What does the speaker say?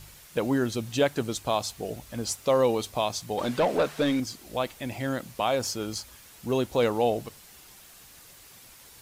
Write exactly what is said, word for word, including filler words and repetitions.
that we are as objective as possible and as thorough as possible, and don't let things like inherent biases really play a role.